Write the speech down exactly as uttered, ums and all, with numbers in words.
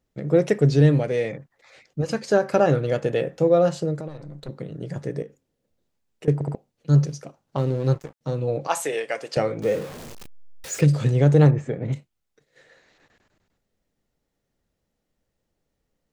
ねこれ結構ジレンマで、めちゃくちゃ辛いの苦手で、唐辛子の辛いのが特に苦手で、結構、なんていうんですか、あの、なんて、あの、汗が出ちゃうんで、結構苦手なんですよね。